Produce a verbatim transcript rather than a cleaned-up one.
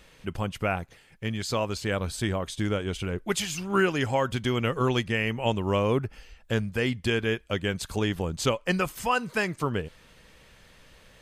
to punch back, and you saw the Seattle Seahawks do that yesterday, which is really hard to do in an early game on the road, and they did it against Cleveland. So, and the fun thing for me,